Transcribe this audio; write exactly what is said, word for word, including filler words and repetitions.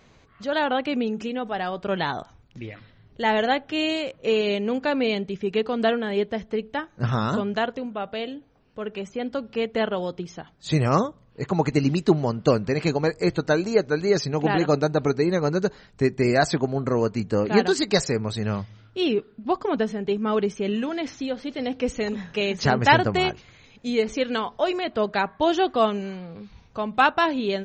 Yo la verdad que me inclino para otro lado. Bien. La verdad que eh, nunca me identifiqué con dar una dieta estricta, Ajá. con darte un papel, porque siento que te robotiza. ¿Sí, no? Es como que te limita un montón. Tenés que comer esto tal día, tal día. Si no cumplís claro. con tanta proteína, con tanta, te, te hace como un robotito. Claro. ¿Y entonces qué hacemos si no? ¿Y vos cómo te sentís, Mauri? Si el lunes sí o sí tenés que, sen- que sentarte y decir, no, hoy me toca pollo con, con papas y